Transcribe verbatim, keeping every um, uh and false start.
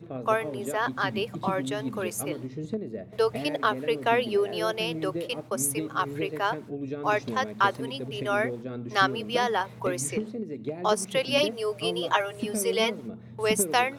কৰ্ণিজা আদেশ অৰ্জন কৰিছিল। দক্ষিণ আফ্ৰিকাৰ ইউনিয়নে দক্ষিণ পশ্চিম আফ্ৰিকা অৰ্থাৎ আধুনিক দিনৰ নামিবিয়া লাভ কৰিছিল। অষ্ট্ৰেলিয়াই নিউ গিনি আৰু নিউজিলেণ্ড ৱেষ্টাৰ্ণ